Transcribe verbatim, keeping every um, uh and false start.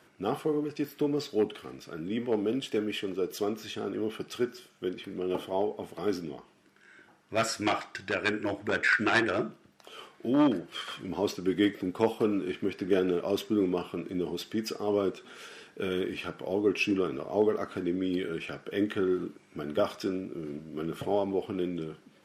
Nachfolger wird jetzt Thomas Rothkranz, ein lieber Mensch, der mich schon seit zwanzig Jahren immer vertritt, wenn ich mit meiner Frau auf Reisen war. Was macht der Rentner Hubert Schneider? Oh, im Haus der Begegnung kochen. Ich möchte gerne Ausbildung machen in der Hospizarbeit. Ich habe Orgelschüler in der Orgelakademie. Ich habe Enkel, meinen Garten, meine Frau am Wochenende.